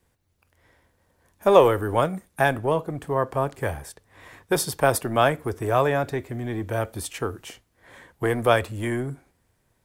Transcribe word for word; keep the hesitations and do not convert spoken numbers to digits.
Hello everyone, and welcome to our podcast. This is Pastor Mike with the Aliante Community Baptist Church. We invite you